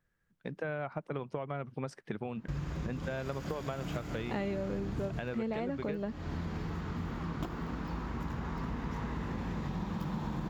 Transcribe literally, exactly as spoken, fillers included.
أنت حتى لمّا بتقعد معانا بتكون ماسك التليفون، أنت لمّا بتقعد معانا مش عارفة إيه، أيوه بالضبط، أنا هي باتكلم العيلة بجد. كلّها.